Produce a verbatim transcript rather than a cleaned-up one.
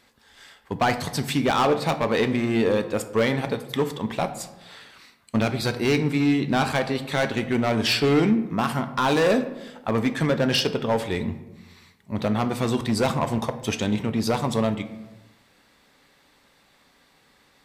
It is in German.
Wobei ich trotzdem viel gearbeitet habe, aber irgendwie äh, das Brain hatte Luft und Platz. Und da habe ich gesagt, irgendwie Nachhaltigkeit, regional ist schön, machen alle, aber wie können wir da eine Schippe drauflegen? Und dann haben wir versucht, die Sachen auf den Kopf zu stellen. Nicht nur die Sachen, sondern die